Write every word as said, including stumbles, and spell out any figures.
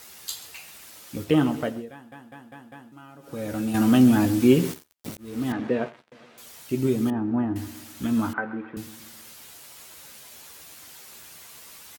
Lutino pa jirani mar kwero neno me nywalgi dwe me adek ki dwe me ang'wen me mwaka ducu.